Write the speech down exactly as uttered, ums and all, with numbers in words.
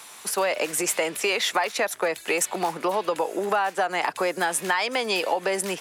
svojej existencie. Švajčiarsko je v prieskumoch dlhodobo uvádzané ako jedna z najmenej obéznych